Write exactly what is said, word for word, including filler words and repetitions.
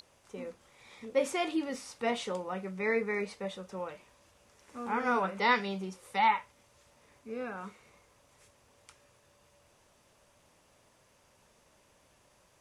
too. They said he was special, like a very, very special toy. Oh, I don't really? know what that means. He's fat. Yeah.